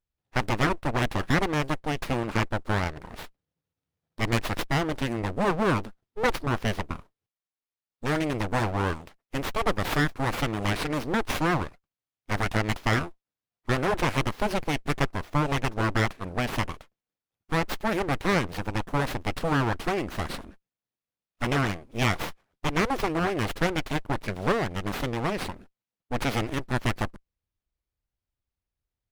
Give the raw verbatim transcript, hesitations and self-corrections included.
have developed a way to automatically tune hyperparameters. That makes experimenting in the real world much more feasible. Learning in the real world, instead of a software simulation, is much slower. Every time it fails, your nodes will have to physically pick up a four-legged robot and reset it, perhaps three hundred times over the course of the two-hour training session. Annoying, yes, but not as annoying as trying to take what you've learned in a simulation, which is an imperfect approach.